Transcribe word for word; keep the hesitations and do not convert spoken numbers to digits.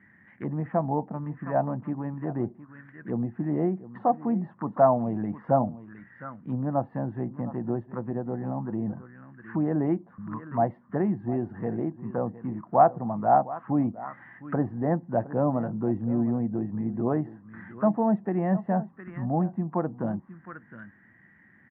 ele me chamou para me filiar no antigo M D B. Eu me filiei, só fui disputar uma eleição em mil novecentos e oitenta e dois para vereador em Londrina. Fui eleito, mais três vezes reeleito, então eu tive quatro mandatos, fui presidente da Câmara em dois mil e um e dois mil e dois, então foi uma experiência muito importante.